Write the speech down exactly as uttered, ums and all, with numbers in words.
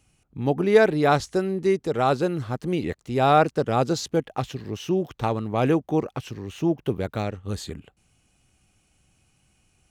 مغلیہ ریاستن دِتۍ رازن حتمی اختیار تہٕ رازس پیٹھ اثر و رسوخ تھاون والیٚو کوٚر اثر و رسوخ تہٕ ویقار حٲصِل۔